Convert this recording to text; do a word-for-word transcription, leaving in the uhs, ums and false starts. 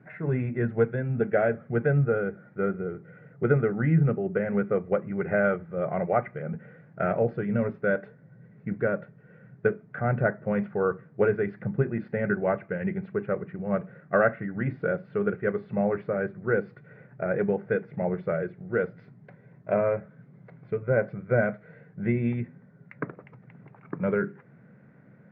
actually is within the guide, within the, the, the within the reasonable bandwidth of what you would have uh, on a watch band. Uh, also, you notice that you've got the contact points for what is a completely standard watch band, you can switch out what you want, are actually recessed so that if you have a smaller sized wrist, uh, it will fit smaller sized wrists. Uh, so that's that. The another